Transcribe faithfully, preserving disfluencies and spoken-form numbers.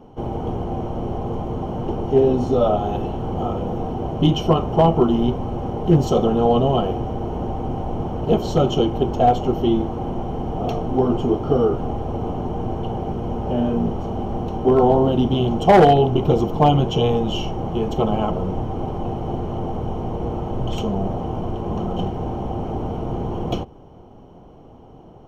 his uh, uh, beachfront property in southern Illinois, if such a catastrophe uh, were to occur. And we're already being told, because of climate change, it's going to happen. So